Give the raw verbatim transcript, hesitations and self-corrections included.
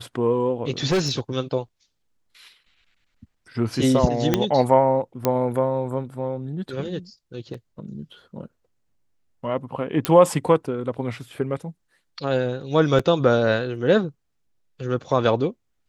sport. Et tout ça, c'est sur combien de temps? Je fais C'est ça c'est dix en, minutes? en vingt, vingt, vingt, vingt, vingt minutes, vingt ouais. minutes? Ok. vingt minutes, ouais. Ouais, à peu près. Et toi, c'est quoi ta- la première chose que tu fais le matin? Euh, moi, le matin, bah, je me lève, je me prends un verre d'eau.